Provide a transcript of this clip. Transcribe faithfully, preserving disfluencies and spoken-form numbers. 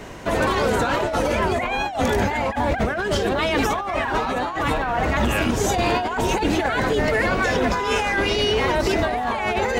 Happy birthday, Jerry! Happy birthday!